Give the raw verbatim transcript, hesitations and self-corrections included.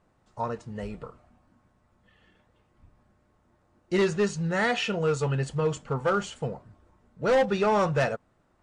on its neighbor. It is this nationalism in its most perverse form, well beyond that of